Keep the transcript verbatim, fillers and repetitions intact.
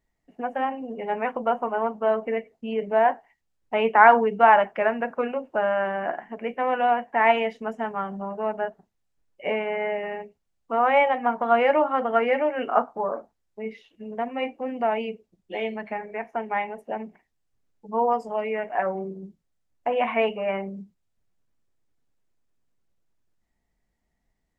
مثلا لما ياخد بقى صدمات بقى وكده كتير بقى، هيتعود بقى على الكلام ده كله، فهتلاقيه فاهمة اللي هو تعايش مثلا مع الموضوع ده. إيه، فهو يعني لما هتغيره هتغيره للأقوى، مش لما يكون ضعيف زي ما كان بيحصل معاه مثلا وهو صغير أو أي حاجة يعني.